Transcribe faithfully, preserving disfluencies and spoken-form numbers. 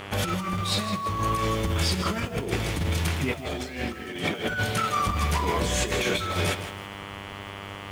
That's incredible. Yeah.